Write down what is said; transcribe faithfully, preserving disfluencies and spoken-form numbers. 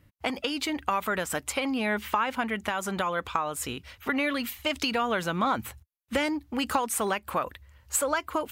An agent offered us a ten-year, five hundred thousand dollars policy for nearly fifty dollars a month. Then we called SelectQuote. SelectQuote